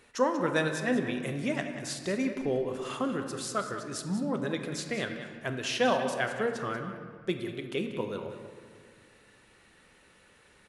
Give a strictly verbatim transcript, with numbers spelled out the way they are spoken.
Stronger than its enemy, and yet the steady pull of hundreds of suckers is more than it can stand, and the shells, after a time, begin to gape a little.